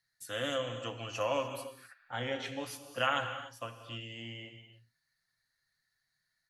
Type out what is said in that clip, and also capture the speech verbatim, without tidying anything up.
de alguns jogos. Aí eu ia te mostrar, só que